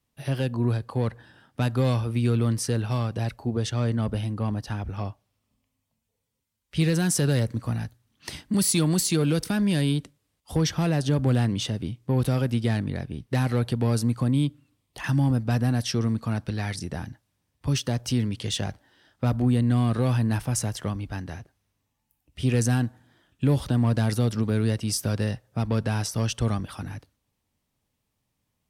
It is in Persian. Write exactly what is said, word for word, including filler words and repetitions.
حق گروه کور و گاه ویولونسل ها در کوبش های نابهنگام طبل ها. پیرزن صدایت می کند. موسیو موسیو لطفاً میایید؟ خوشحال از جا بلند می شوی. به اتاق دیگر می روی. در را که باز می کنی تمام بدنت شروع می کند به لرزیدن. پشتت تیر می کشد و بوی نان راه نفست را می بندد. پیرزن لخت مادرزاد روبرویت ایستاده و با دستهاش تو را می خواند.